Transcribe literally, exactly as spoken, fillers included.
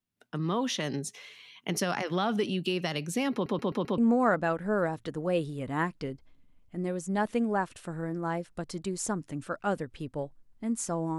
emotions. And so I love that you gave that example. More about her after the way he had acted, and there was nothing left for her in life but to do something for other people, and so on.